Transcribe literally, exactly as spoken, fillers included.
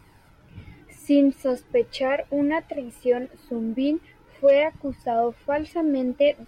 Sin sospechar una traición, Zubin fue acusado falsamente